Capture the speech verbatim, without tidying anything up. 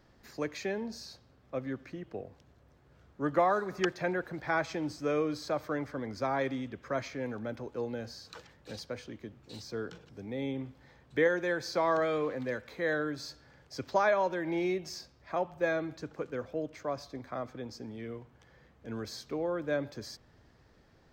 afflictions of your people. Regard with your tender compassions those suffering from anxiety, depression, or mental illness, and especially you could insert the name. Bear their sorrow and their cares. Supply all their needs. Help them to put their whole trust and confidence in you, and restore them to